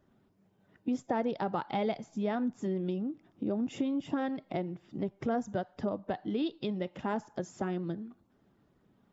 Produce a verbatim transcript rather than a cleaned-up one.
We studied about Alex Yam Ziming, Yong Chun Chuan, and Nicholas Bradley in the class assignment.